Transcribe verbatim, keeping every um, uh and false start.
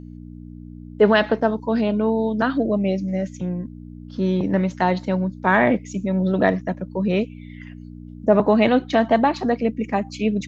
Teve uma época que eu tava correndo na rua mesmo, né? Assim, que na minha cidade tem alguns parques, tem alguns lugares que dá pra correr. Eu tava correndo, eu tinha até baixado aquele aplicativo de